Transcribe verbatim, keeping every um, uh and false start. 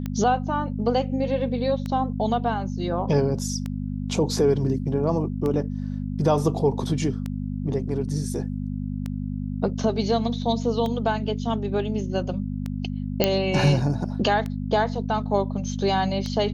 Zaten Black Mirror'ı biliyorsan ona benziyor. Evet. Çok severim Black Mirror'ı ama böyle biraz da korkutucu Black Mirror dizisi. Tabii canım, son sezonunu ben geçen bir bölüm izledim. Ee, ger- gerçekten korkunçtu yani şey